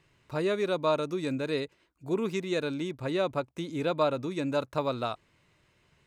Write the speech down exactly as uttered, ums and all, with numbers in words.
ಭಯವಿರಬಾರದು ಎಂದರೆ ಗುರುಹಿರಿಯರಲ್ಲಿ ಭಯ ಭಕ್ತಿ ಇರಬಾರದು ಎಂದರ್ಥವಲ್ಲ.